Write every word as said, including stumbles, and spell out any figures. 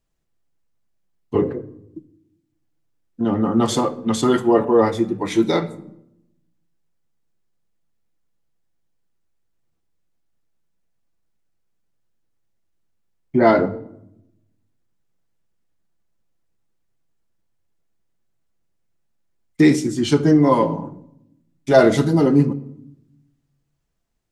Porque no, no, no, so- no sabes jugar juegos así tipo shooter. Claro. Sí, sí, sí, yo tengo, claro, yo tengo lo mismo.